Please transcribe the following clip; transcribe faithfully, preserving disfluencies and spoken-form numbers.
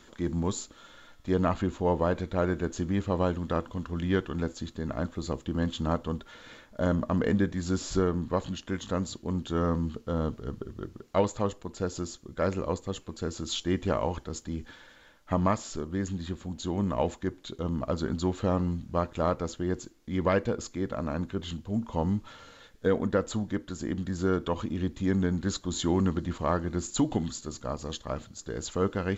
geben muss, die ja nach wie vor weite Teile der Zivilverwaltung dort kontrolliert und letztlich den Einfluss auf die Menschen hat. Und ähm, am Ende dieses ähm, Waffenstillstands- und ähm, äh, Austauschprozesses, Geiselaustauschprozesses steht ja auch, dass die Hamas wesentliche Funktionen aufgibt. Ähm, also insofern war klar, dass wir jetzt, je weiter es geht, an einen kritischen Punkt kommen. Äh, und dazu gibt es eben diese doch irritierenden Diskussionen über die Frage des Zukunfts des Gazastreifens. Der ist völkerrechtlich